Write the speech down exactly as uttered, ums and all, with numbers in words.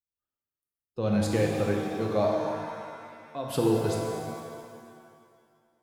toinen skeittari, joka absoluuttisesti